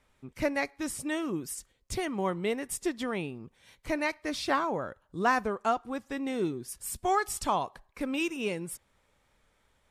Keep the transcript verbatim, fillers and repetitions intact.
Connect the snooze, ten more minutes to dream. Connect the shower, lather up with the news, sports talk, comedians,